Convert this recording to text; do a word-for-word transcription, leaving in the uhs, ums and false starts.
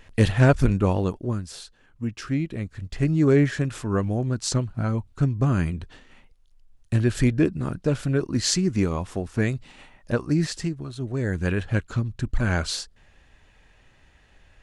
It happened all at once. Retreat and continuation for a moment somehow combined. And if he did not definitely see the awful thing, at least he was aware that it had come to pass.